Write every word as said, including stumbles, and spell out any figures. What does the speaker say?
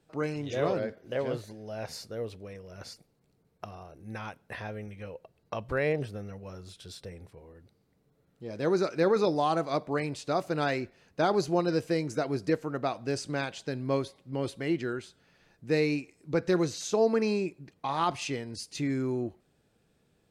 range yeah, run. Right. There yeah. was less. There was way less uh, not having to go up range than there was just staying forward. Yeah, there was a, there was a lot of up range stuff, and I that was one of the things that was different about this match than most most majors. They but there was so many options to